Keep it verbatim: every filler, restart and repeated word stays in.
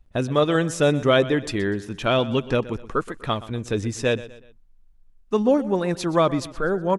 As mother and son dried their tears, the child looked up with perfect confidence as he said, "The Lord will answer Robbie's prayer while